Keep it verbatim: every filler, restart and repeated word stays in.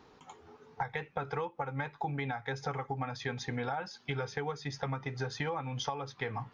Aquest patró permet combinar aquestes recomanacions similars i la seua sistematització en un sol esquema.